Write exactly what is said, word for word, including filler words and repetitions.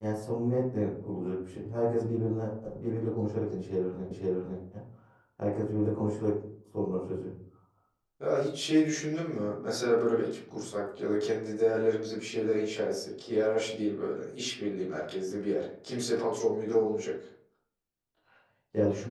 Yani samimiyetle kurulacak bir şey. Herkes birbirine, birbiriyle konuşarak şeylerini, şeylerini yani. Herkes birbiriyle konuşarak sorunları çözüyor. Ya hiç şey düşündün mü? Mesela böyle bir ekip kursak ya da kendi değerlerimize bir şeyler inşa etsek. Hiyerarşi değil böyle. İşbirliği merkezli bir yer. Kimse patron müdür olmayacak. Yani düşün